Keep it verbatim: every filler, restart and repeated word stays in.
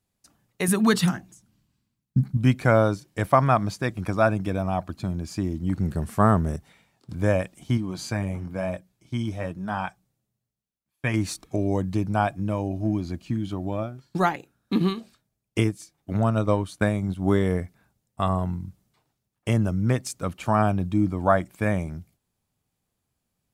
Is it witch hunts? Because if I'm not mistaken, because I didn't get an opportunity to see it, and you can confirm it, that he was saying that he had not faced or did not know who his accuser was. Right. Mm-hmm. It's one of those things where um, in the midst of trying to do the right thing,